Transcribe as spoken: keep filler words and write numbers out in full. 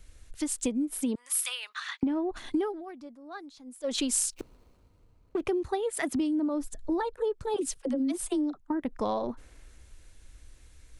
Just didn't seem the same. No, no more did lunch, and so she struck Wickham Place as being the most likely place for the missing article.